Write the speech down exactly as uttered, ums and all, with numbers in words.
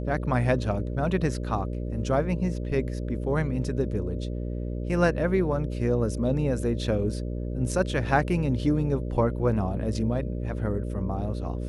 Jack my Hedgehog mounted his cock, and driving his pigs before him into the village, he let everyone kill as many as they chose, and such a hacking and hewing of pork went on as you might have heard from miles off.